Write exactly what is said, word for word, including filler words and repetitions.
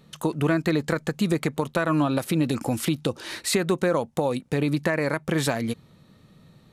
Durante le trattative che portarono alla fine del conflitto, si adoperò poi per evitare rappresaglie.